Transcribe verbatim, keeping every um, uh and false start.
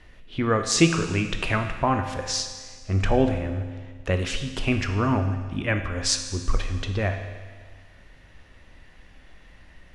He wrote secretly to Count Boniface, and told him that if he came to Rome, the Empress would put him to death.